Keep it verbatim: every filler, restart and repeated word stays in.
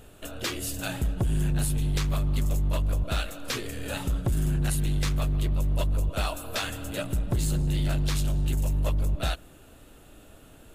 Ask me if I give a fuck about it clear, yeah. Ask me if I give a fuck about fame, yeah. Recently I just don't give a fuck about it.